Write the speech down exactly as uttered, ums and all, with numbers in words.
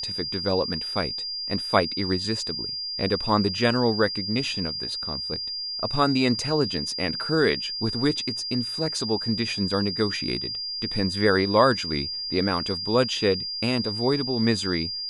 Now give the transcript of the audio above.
scientific development fight, and fight irresistibly, and upon the general recognition of this conflict, upon the intelligence and courage with which its inflexible conditions are negotiated, depends very largely the amount of bloodshed and avoidable misery